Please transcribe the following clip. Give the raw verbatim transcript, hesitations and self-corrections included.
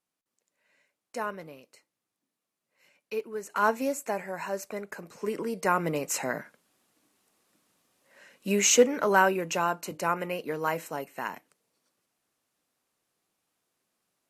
Dominate. It was obvious that her husband completely dominates her. You shouldn't allow your job to dominate your life like that.